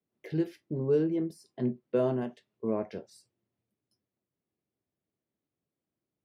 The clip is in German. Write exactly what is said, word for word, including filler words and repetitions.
Clifton Williams and Bernard Rogers.